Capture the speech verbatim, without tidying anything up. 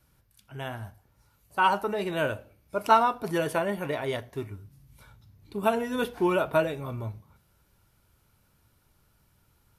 Nah, salah satunya gini loh. Pertama penjelasannya dari ayat dulu. Tuhan itu harus bolak-balik ngomong.